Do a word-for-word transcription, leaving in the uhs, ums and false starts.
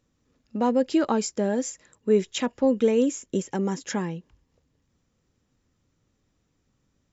Barbecued Oysters with Chipotle Glaze IS A must Try